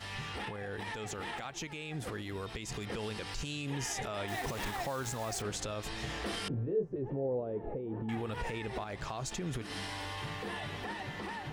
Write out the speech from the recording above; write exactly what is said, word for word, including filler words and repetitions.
where those are gacha games where you are basically building up teams, uh, you're collecting cards and all that sort of stuff. This is more like, hey, do you want to pay to buy costumes? Which